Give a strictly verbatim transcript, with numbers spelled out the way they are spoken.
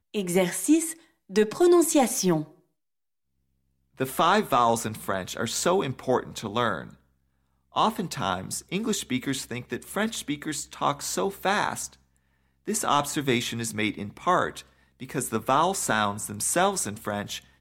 Exercice de prononciation. The five vowels in French are so important to learn. Oftentimes, English speakers think that French speakers talk so fast. This observation is made in part because the vowel sounds themselves in French